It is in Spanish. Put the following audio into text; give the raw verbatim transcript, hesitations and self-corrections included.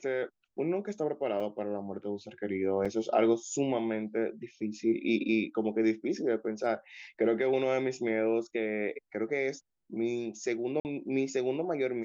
este, uno nunca está preparado para la muerte de un ser querido. Eso es algo sumamente difícil y, y como que difícil de pensar. Creo que uno de mis miedos, que creo que es mi segundo, mi segundo mayor